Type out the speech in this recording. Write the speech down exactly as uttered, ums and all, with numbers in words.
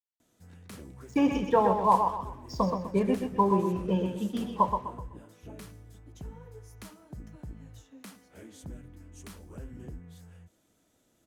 這是做樂從 David Bowie 嘅 Iggy Pop。